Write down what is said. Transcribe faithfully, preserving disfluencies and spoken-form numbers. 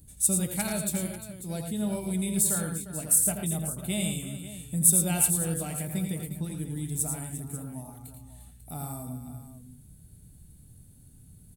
So they kind of took, like, you know what, we need to start, like, stepping up our game. And so that's where, like, I think they completely redesigned the Grimlock. Um,